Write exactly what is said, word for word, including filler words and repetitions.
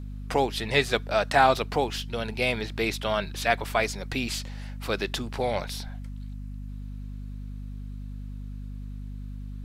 approach, and his uh, Tao's approach during the game is based on sacrificing a piece for the two pawns.